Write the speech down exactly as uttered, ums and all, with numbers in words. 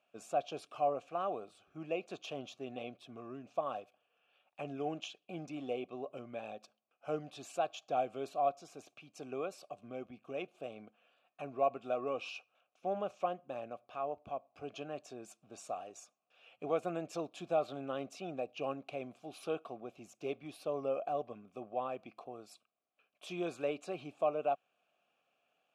such as Cara Flowers, who later changed their name to Maroon five and launched indie label Omad, home to such diverse artists as Peter Lewis of Moby Grape fame and Robert LaRoche, former frontman of power pop progenitors The Size. It wasn't until two thousand nineteen that John came full circle with his debut solo album, The Why Because. Two years later, he followed up